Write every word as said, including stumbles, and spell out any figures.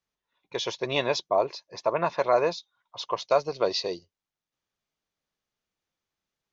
que sostenien els pals estaven aferrades als costats del vaixell.